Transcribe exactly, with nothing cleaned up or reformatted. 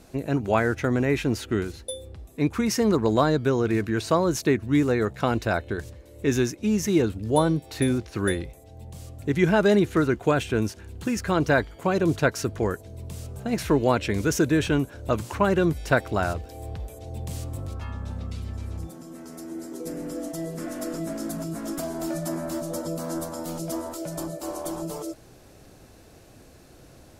and wire termination screws. Increasing the reliability of your solid-state relay or contactor is as easy as one, two, three. If you have any further questions, please contact Qritum Tech Support. Thanks for watching this edition of Qritum Tech Lab.